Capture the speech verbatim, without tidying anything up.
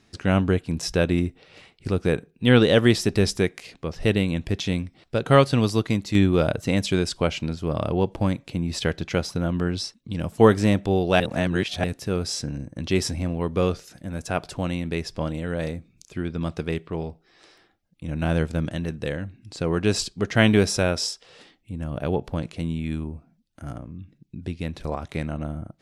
groundbreaking study. He looked at nearly every statistic, both hitting and pitching. But Carlton was looking to uh, to answer this question as well. At what point can you start to trust the numbers? You know, for example, Ambrish Hayatos and, and Jason Hammel were both in the top twenty in baseball in E R A through the month of April. You know, neither of them ended there. So we're just we're trying to assess, you know, at what point can you um, begin to lock in on a